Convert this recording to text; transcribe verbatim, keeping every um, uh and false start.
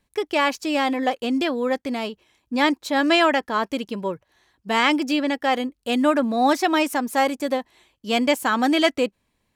check cash ചെയ്യാനുള്ള എൻറെ ഊഴത്തിനായി ഞാൻ ക്ഷമയോടെ കാത്തിരിക്കുമ്പോൾ ബാങ്ക് ജീവനക്കാരൻ എന്നോട് മോശമായി സംസാരിച്ചത് എൻറെ സമനില തെ